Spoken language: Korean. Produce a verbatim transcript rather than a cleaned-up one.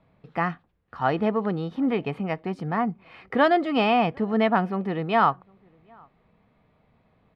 그러니까 거의 대부분이 힘들게 생각되지만 그러는 중에 두 분의 방송 들으며